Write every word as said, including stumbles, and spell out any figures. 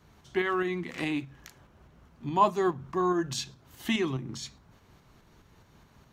bearing a mother bird's feelings.